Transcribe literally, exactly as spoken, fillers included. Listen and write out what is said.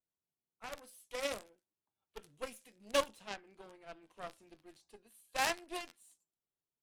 I was scared, but wasted no time in going out and crossing the bridge to the sand pits.